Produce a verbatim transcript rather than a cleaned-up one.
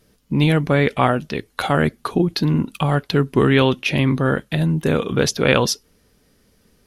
Nearby are the Carrick-Coughton Arthur Burial Chamber and the West Wales